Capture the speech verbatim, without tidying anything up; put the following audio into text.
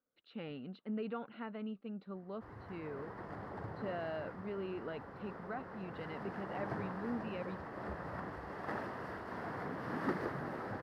change, and they don't have anything to look to to really like take refuge in it, because every movie, every